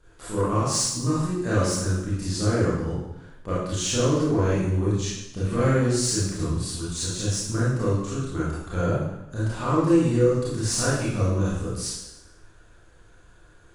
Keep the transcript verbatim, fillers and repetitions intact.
For us, nothing else can be desirable but to show the way in which the various symptoms which suggest mental treatment occur and how they yield to the psychical methods.